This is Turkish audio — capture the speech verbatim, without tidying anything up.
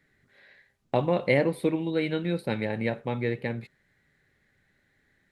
Ama eğer o sorumluluğa inanıyorsam, yani yapmam gereken bir